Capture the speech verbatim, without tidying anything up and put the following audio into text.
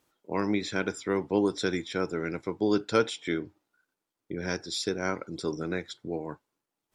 Armies had to throw bullets at each other, and if a bullet touched you, you had to sit out until the next war.